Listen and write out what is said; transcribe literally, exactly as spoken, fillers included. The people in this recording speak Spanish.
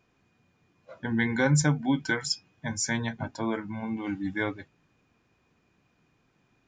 En venganza, Butters enseña a todo el mundo el video de